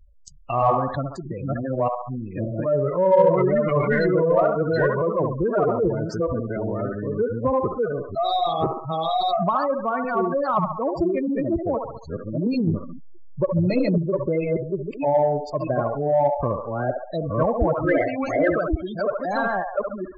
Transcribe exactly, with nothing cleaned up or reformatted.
Uh, when it comes to games, I'm going to walk through you. Oh, we're going to go there, go there, go there, my advice out there, don't take anything important. But man, the band is all about Walker, right? And don't want to